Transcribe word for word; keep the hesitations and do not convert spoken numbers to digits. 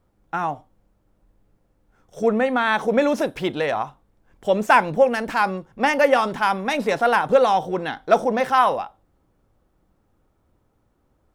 อ้าวคุณไม่มาคุณไม่รู้สึกผิดเลยเหรอผมสั่งพวกนั้นทำแม่งก็ยอมทำแม่งเสียสละเพื่อรอคุณน่ะแล้วคุณไม่เข้าอ่ะ